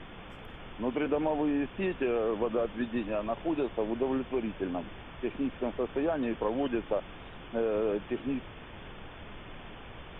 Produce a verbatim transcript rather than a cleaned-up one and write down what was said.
Внутридомовые сети водоотведения находятся в удовлетворительном техническом состоянии, проводятся э, технические